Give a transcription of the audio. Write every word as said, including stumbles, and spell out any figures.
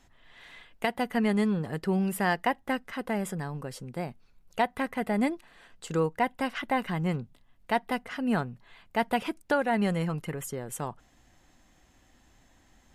까딱하면은 동사 까딱하다에서 나온 것인데 까딱하다는 주로 까딱하다가는, 까딱하면, 까딱했더라면의 형태로 쓰여서